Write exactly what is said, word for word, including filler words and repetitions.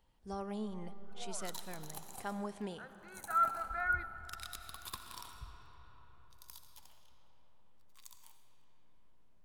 Laureen, she said firmly, come with me. These are the very...